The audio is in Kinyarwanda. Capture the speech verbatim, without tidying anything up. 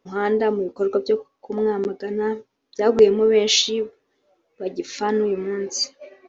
muhanda mu bikorwa byo kumwamagana byaguyemo benshi bagipfa n'uyu munsi